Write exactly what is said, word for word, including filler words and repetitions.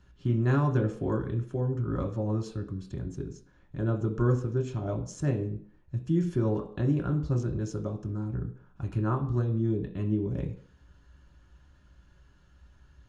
He now therefore informed her of all the circumstances, and of the birth of the child, saying, "If you feel any unpleasantness about the matter, I cannot blame you in any way."